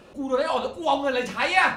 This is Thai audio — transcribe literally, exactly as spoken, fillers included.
กูโดนได้ออกแล้วกูเอาเงินอะไรใช้อะ